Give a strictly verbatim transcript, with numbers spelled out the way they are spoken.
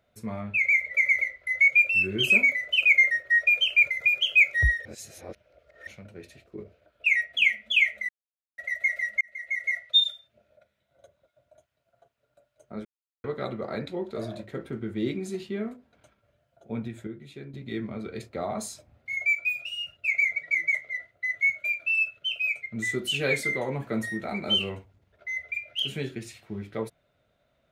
Jetzt mal löse. Das ist schon richtig cool. Also ich bin gerade beeindruckt, also die Köpfe bewegen sich hier und die Vögelchen, die geben also echt Gas. Und es hört sich eigentlich sogar auch noch ganz gut an, also das finde ich richtig cool. Ich glaube,